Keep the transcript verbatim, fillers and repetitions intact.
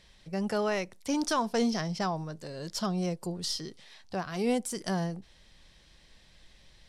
跟各位听众分享一下我们的创业故事，对啊，因为呃